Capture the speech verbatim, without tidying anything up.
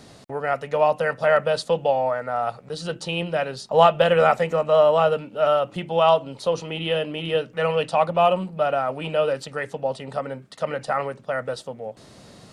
We're going to have to go out there and play our best football, and uh, this is a team that is a lot better than I think a lot of the uh, people out in social media and media. They don't really talk about them, but uh, we know that it's a great football team coming in, coming to town, and we have to play our best football.